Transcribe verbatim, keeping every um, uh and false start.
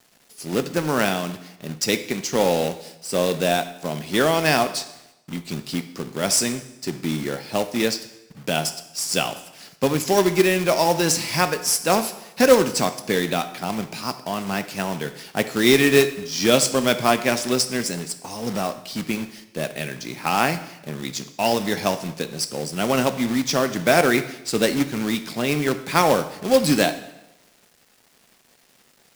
flip them around, and take control so that from here on out, you can keep progressing to be your healthiest, best self. But before we get into all this habit stuff, head over to talk to perry dot com and pop on my calendar. I created it just for my podcast listeners, and it's all about keeping that energy high and reaching all of your health and fitness goals. And I want to help you recharge your battery so that you can reclaim your power. And we'll do that